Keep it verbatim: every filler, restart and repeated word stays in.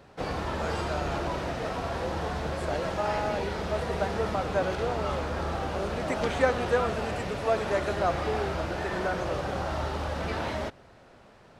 Cinema ಇವತ್ತು ಬೆಂಗಳೂರು ಮಾಡ್ತಾ ಇರೋದು ಒಂದು ರೀತಿ ಖುಷಿಯಾಗಿದೆ, ಒಂದು ರೀತಿ ದುಃಖವಾಗಿದೆ. ಯಾಕಂದರೆ ಅಪ್ಪು ನನ್ನ ಜೊತೆ ಇಲ್ಲ ಅನ್ನೋದು